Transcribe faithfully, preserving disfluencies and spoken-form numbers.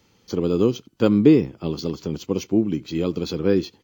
treballadors, també els dels transports públics i altres serveis